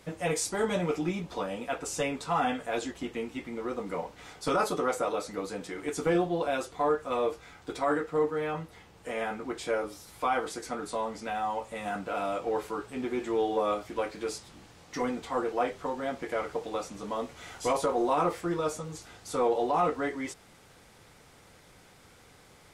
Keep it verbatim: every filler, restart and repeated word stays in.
And, and experimenting with lead playing at the same time as you're keeping keeping the rhythm going. So that's what the rest of that lesson goes into. It's available as part of the Target program, and which has five or six hundred songs now, and uh, or for individual, uh, if you'd like to just join the Target Lite program, pick out a couple lessons a month. We also have a lot of free lessons, so a lot of great resources.